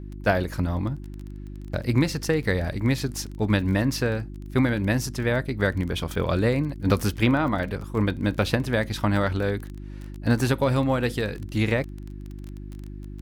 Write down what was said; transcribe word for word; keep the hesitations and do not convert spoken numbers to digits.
tijdelijk genomen. Uh, ik mis het zeker, ja. Ik mis het om met mensen, veel meer met mensen te werken. Ik werk nu best wel veel alleen. En dat is prima, maar de, gewoon met, met patiënten werken is gewoon heel erg leuk. En het is ook wel heel mooi dat je direct